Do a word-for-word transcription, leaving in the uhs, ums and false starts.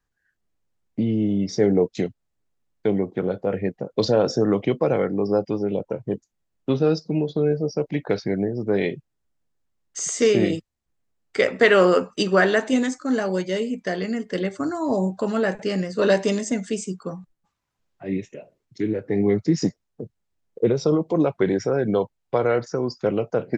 y se bloqueó, se bloqueó la tarjeta. O sea, se bloqueó para ver los datos de la tarjeta. ¿Tú sabes cómo son esas aplicaciones de... Sí, Sí, que- pero igual la tienes con la huella digital en el teléfono o cómo la tienes o la tienes en físico. ahí está. Yo la tengo en físico. Era solo por la pereza de no pararse a buscar la tarjeta